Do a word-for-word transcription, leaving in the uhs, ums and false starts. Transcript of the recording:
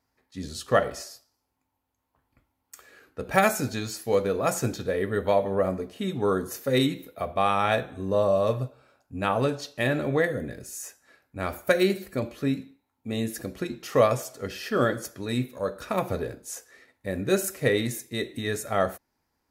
Jesus Christ. The passages for the lesson today revolve around the keywords faith, abide, love, knowledge, and awareness. Now, faith complete means complete trust, assurance, belief, or confidence. In this case, it is our